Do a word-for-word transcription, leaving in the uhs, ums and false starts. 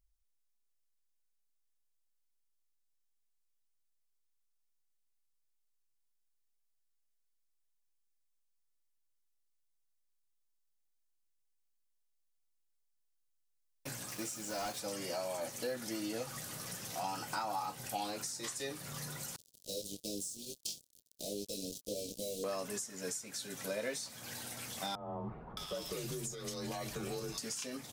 This is actually our third video on our aquaponics system. As you can see, everything is going very well. This is a six replatters. Um, but this is a like the water system.